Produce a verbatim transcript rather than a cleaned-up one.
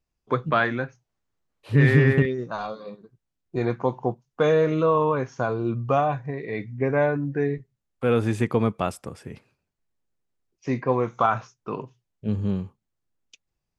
Pues bailas. Eh, a ver, tiene poco pelo, es salvaje, es grande, Pero sí, sí come pasto, sí. sí come pasto. Ujú.